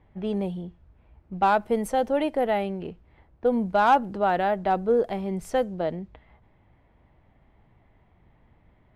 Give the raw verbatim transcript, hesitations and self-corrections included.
दी नहीं, बाप हिंसा थोड़ी कराएंगे। तुम बाप द्वारा डबल अहिंसक बन